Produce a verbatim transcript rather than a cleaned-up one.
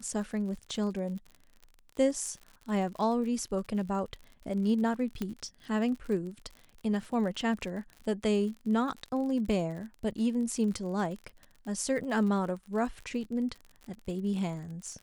suffering with children. This I have already spoken about and need not repeat, having proved, in a former chapter, that they not only bear, but even seem to like, a certain amount of rough treatment at baby hands.